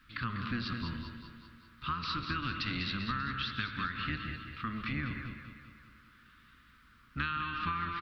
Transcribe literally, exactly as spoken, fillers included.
become visible. Possibilities emerge that were hidden from view. Now, far